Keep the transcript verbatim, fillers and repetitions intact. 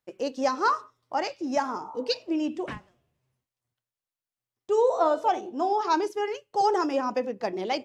एक यहाँ और एक यहाँ. Okay, we need to add to, sorry no hemisphere नहीं, कोन हमें यहाँ पे फिट करने. लाइक